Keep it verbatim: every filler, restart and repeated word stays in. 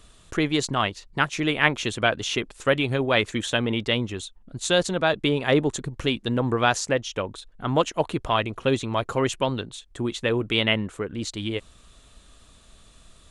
previous night, naturally anxious about the ship threading her way through so many dangers, uncertain about being able to complete the number of our sledge dogs, and much occupied in closing my correspondence, to which there would be an end for at least a year.